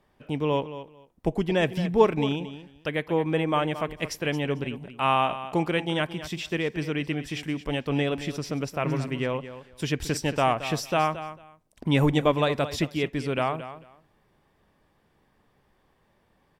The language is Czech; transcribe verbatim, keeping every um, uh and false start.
bylo, pokud ne výborný, tak jako minimálně fakt extrémně dobrý. A konkrétně nějaký tři, čtyři epizody, ty mi přišly úplně to nejlepší, co jsem ve Star Wars viděl, což je přesně ta šestá. Mě hodně bavila i ta třetí epizoda.